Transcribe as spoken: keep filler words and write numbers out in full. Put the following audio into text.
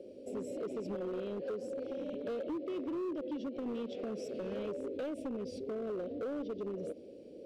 esses, esses momentos, é, integrando aqui juntamente com os pais. Essa é uma escola hoje administrativa